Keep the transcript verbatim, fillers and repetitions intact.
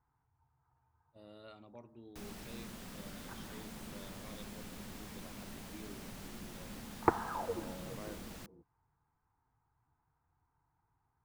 آآ أنا برضه شايف شايف رأيك برضه مضبوط إلى حد كبير، وال آآ رأيك